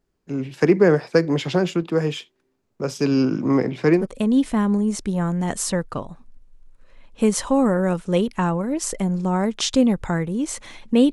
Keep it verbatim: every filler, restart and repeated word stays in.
الفريق بقى محتاج مش عشان أنشيلوتي وِحِش، بس ال م الفريق with any families beyond that circle. His horror of late hours and large dinner parties made